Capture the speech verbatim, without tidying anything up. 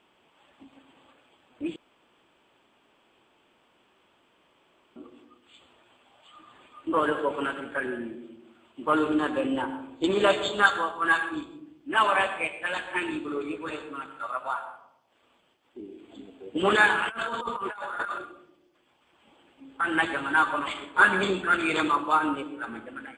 Bolo pokona kali bolo bina benna inilah Cina pokona ki na ora ke talakan ni bolo ni boleh mana berapa muna anna jamana kono an min kan ire ma ban ni sama jamana